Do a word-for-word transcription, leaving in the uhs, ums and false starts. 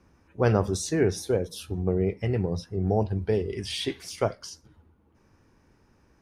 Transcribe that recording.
One of the serious threats to marine animals in Moreton Bay is ship strikes.